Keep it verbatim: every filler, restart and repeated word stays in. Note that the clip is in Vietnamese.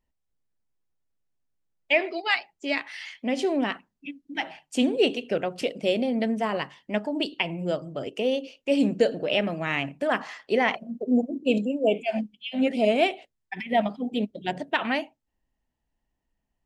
Em cũng vậy chị ạ. Nói chung là em cũng vậy. Chính vì cái kiểu đọc truyện thế nên đâm ra là nó cũng bị ảnh hưởng bởi cái cái hình tượng của em ở ngoài. Tức là ý là em cũng muốn tìm cái người chồng em như thế. Và bây giờ mà không tìm được là thất vọng đấy.